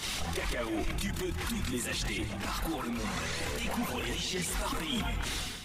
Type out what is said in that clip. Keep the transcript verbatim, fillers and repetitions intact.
Cacao, tu peux toutes les acheter. Parcours le monde. Découvre les richesses par pays.